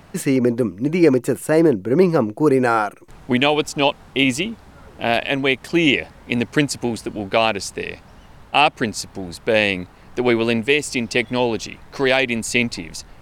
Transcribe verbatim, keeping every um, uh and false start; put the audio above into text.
செய்யும் என்றும் நிதியமைச்சர் சைமன் பிரமிங்ஹாம் கூறினார். We know it's not easy uh, and we're clear in the principles that will guide us there. Our principles being that we will invest in technology, create incentives,